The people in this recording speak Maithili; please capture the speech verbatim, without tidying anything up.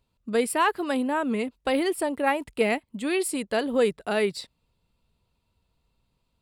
बैसाख महिनामे पहिल संक्रान्तिकेँ जूड़शीतल होइत अछि।